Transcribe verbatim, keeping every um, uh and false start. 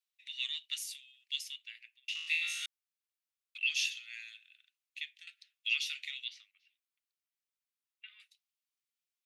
بهارات بس وبصل، احنا بنحط عشر كبده وعشرة كيلو بصل مثلا.